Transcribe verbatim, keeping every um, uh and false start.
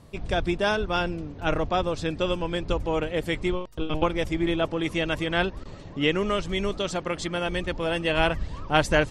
Capital van arropados en todo momento por efectivos de la Guardia Civil y la Policía Nacional, y en unos minutos aproximadamente podrán llegar hasta el